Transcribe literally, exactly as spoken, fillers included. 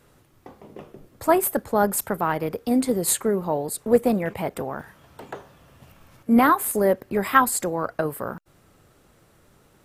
Place the plugs provided into the screw holes within your pet door. Now flip your house door over.